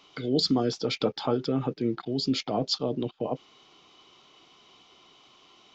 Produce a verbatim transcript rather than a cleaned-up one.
Großmeister-Statthalter hat den Großen Staatsrat noch vorab